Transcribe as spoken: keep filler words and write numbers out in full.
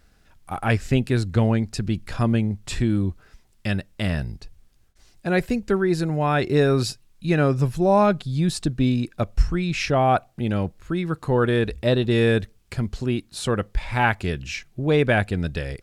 I think is going to be coming to an end. And I think the reason why is, you know, the vlog used to be a pre-shot, you know, pre-recorded, edited, complete sort of package way back in the day.